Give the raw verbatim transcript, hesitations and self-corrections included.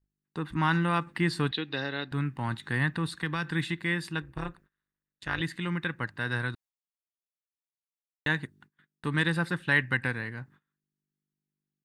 तो मान लो आप कि सोचो देहरादून पहुँच गए हैं, तो उसके बाद ऋषिकेश लगभग चालीस किलोमीटर पड़ता है देहरादून। क्या तो मेरे हिसाब से फ़्लाइट बेटर रहेगा।